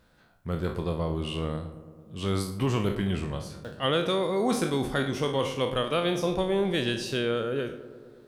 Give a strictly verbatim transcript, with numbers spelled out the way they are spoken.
media podawały, że, że jest dużo lepiej niż u nas. Ale to Łysy był w Hajduszowo, prawda? Więc on powinien wiedzieć.